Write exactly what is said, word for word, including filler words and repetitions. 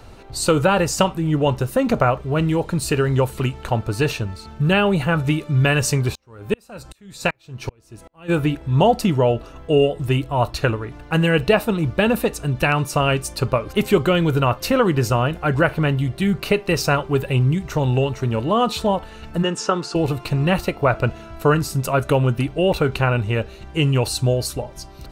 So that is something you want to think about when you're considering your fleet compositions. Now we have the Menacing Destroyer. This has two section choices, either the multi-role or the artillery. And there are definitely benefits and downsides to both. If you're going with an artillery design, I'd recommend you do kit this out with a neutron launcher in your large slot and then some sort of kinetic weapon. For instance, I've gone with the autocannon here in your small slots.